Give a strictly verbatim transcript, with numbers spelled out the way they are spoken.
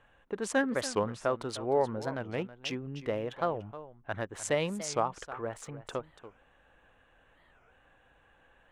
The December sun felt as warm as on a late June day at home, and had the same soft caressing touch.